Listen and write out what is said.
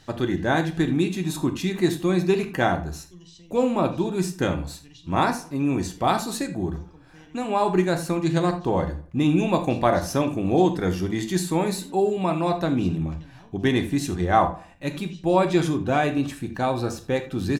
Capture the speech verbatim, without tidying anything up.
Maturidade permite discutir questões delicadas. Quão maduro estamos, mas em um espaço seguro. Não há obrigação de relatório, nenhuma comparação com outras jurisdições ou uma nota mínima. O benefício real é que pode ajudar a identificar os aspectos